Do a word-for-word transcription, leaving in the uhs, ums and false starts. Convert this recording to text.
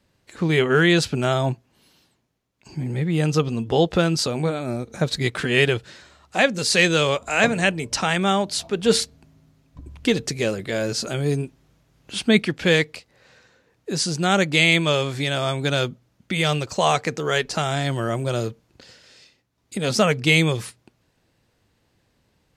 Julio Urias, but now, I mean, maybe he ends up in the bullpen, so I'm going to have to get creative. I have to say, though, I haven't had any timeouts, but just get it together, guys. I mean, just make your pick. This is not a game of, you know, I'm going to be on the clock at the right time, or I'm going to, you know, it's not a game of